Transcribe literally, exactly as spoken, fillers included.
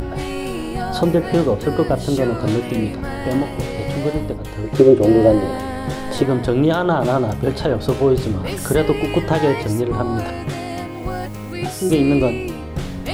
손댈 필요가 없을 것 같은 거는 건너뜁니다. 빼먹고 대충 그릴 때가 더 기분 좋은 것 같네요. 지금 정리 하나 안 하나 별 차이 없어 보이지만 그래도 꿋꿋하게 정리를 합니다. 큰 게 있는 건